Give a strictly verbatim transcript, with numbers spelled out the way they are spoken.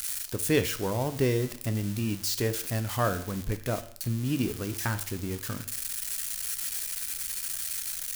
The fish were all dead and indeed stiff and hard when picked up immediately after the occurrence.